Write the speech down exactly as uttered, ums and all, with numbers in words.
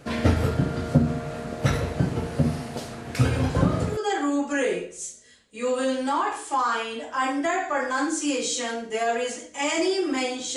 The rubrics, you will not find under pronunciation there is any mention